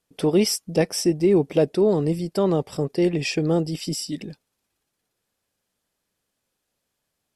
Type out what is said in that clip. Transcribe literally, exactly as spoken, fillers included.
aux touristes d'accéder au plateau en évitant d'emprunter les chemins difficiles.